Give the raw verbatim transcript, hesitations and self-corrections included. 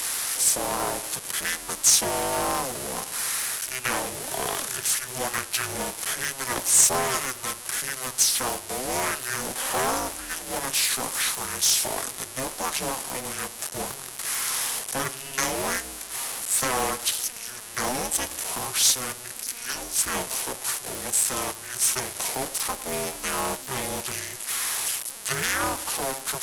for the payments are, or, you know, uh, if you want to do a payment up front and then payments down the line, you know, however you want to structure it is fine. The numbers aren't really important. But knowing that you know the person, you feel comfortable with them, you feel comfortable in their ability, they are comfortable